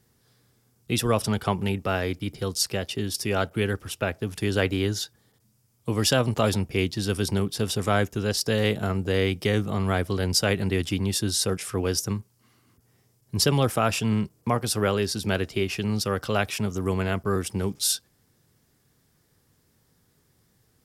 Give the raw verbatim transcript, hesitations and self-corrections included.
These were often accompanied by detailed sketches to add greater perspective to his ideas. Over seven thousand pages of his notes have survived to this day, and they give unrivaled insight into a genius's search for wisdom. In similar fashion, Marcus Aurelius' Meditations are a collection of the Roman emperor's notes.